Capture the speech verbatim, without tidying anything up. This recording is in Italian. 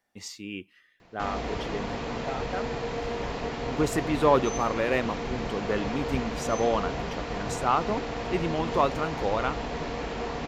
sì la precedente puntata. In questo episodio parleremo appunto del meeting di Savona che c'è appena stato e di molto altro ancora